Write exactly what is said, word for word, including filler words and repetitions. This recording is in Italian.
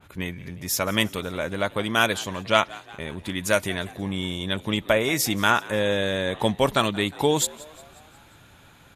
quindi il dissalamento del, dell'acqua di mare, sono già eh, utilizzati in alcuni, in alcuni paesi, ma eh, comportano dei costi